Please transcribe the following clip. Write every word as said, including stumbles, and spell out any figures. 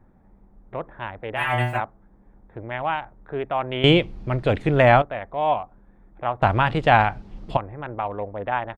รถหายไปได้นะครับถึงแม้ว่าคือตอนนี้มันเกิดขึ้นแล้วแต่ก็เราสามารถที่จะผ่อนให้มันเบาลงไปได้นะ